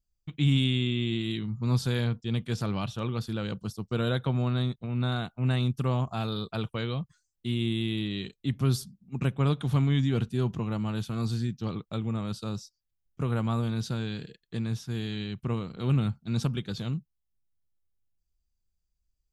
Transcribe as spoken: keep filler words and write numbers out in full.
Y no sé, tiene que salvarse o algo así le había puesto, pero era como una, una, una intro al, al juego y, y pues recuerdo que fue muy divertido programar eso. No sé si tú al- alguna vez has programado en esa, en ese, pro- bueno, en esa aplicación.